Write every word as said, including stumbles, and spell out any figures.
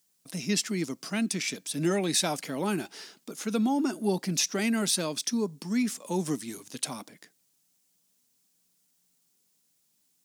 the history of apprenticeships in early South Carolina, but for the moment we'll constrain ourselves to a brief overview of the topic.